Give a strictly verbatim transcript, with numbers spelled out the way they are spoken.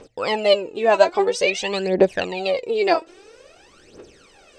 and then you have that conversation and they're defending it, you know,